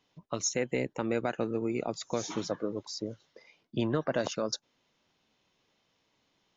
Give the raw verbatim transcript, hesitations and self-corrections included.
El C D també va reduir els costos de producció, i no per això els preus.